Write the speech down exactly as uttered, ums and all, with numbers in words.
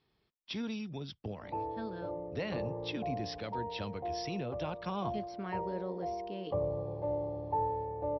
Judy was boring. Hello. Then Judy discovered Chumba Casino dot com. It's my little escape.